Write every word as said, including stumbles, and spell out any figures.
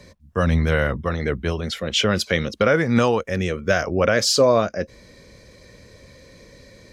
burning their burning their buildings for insurance payments. But I didn't know any of that. What I saw at